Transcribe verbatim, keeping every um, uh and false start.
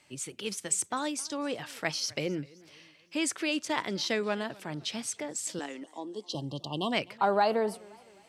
that gives the spy story a fresh spin. Here's creator and showrunner Francesca Sloan on the gender dynamic. Our writers